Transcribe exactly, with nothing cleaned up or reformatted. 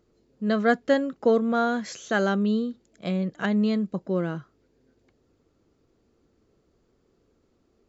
Navratan Korma Salami and Onion Pakora